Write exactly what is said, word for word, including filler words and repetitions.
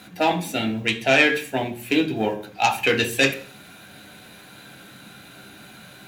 Thompson retired from fieldwork after the second.